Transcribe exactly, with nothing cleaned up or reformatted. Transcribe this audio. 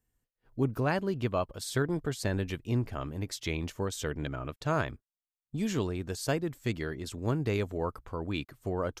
would gladly give up a certain percentage of income in exchange for a certain amount of time. Usually, the cited figure is one day of work per week for a